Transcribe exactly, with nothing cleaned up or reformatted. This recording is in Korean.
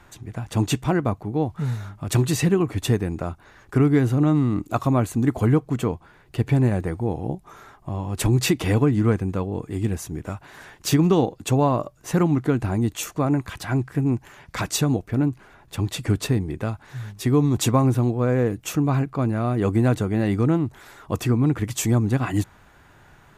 있습니다. 정치판을 바꾸고 음. 정치 세력을 교체해야 된다. 그러기 위해서는 아까 말씀드린 권력구조 개편해야 되고 어, 정치 개혁을 이루어야 된다고 얘기를 했습니다. 지금도 저와 새로운 물결 당이 추구하는 가장 큰 가치와 목표는 정치 교체입니다. 음. 지금 지방선거에 출마할 거냐 여기냐 저기냐 이거는 어떻게 보면 그렇게 중요한 문제가 아니죠.